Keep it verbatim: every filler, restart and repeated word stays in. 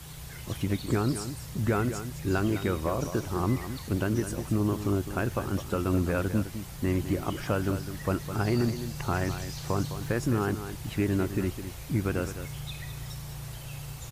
auf die wir ganz, ganz lange gewartet haben und dann jetzt auch nur noch so eine Teilveranstaltung werden, nämlich die Abschaltung von einem Teil von Fessenheim. Ich rede natürlich über das